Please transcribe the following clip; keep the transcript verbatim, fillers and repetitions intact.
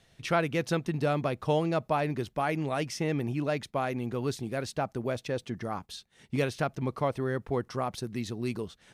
You try to get something done by calling up Biden because Biden likes him and he likes Biden, and go, listen, you got to stop the Westchester drops. You got to stop the MacArthur Airport drops of these illegals.